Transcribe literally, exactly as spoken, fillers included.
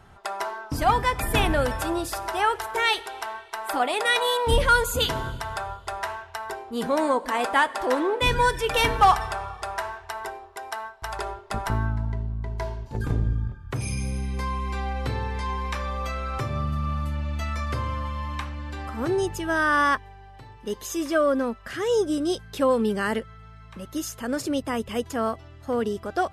小学生のうちに知っておきたいそれなり日本史。日本を変えたとんでも事件簿。こんにちは。歴史上の会議に興味がある、歴史楽しみたい隊長ホーリーこと